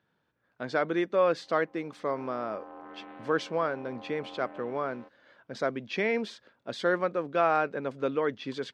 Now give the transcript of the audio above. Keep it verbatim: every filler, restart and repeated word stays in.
Ang sabi dito, starting from uh, verse one ng James chapter one, ang sabi, James, a servant of God and of the Lord Jesus